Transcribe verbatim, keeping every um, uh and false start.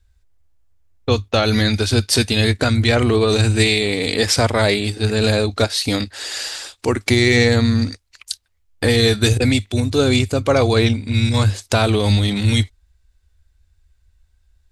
Totalmente, se, se tiene que cambiar luego desde esa raíz, desde la educación, porque mm, eh, desde mi punto de vista Paraguay no está algo muy, muy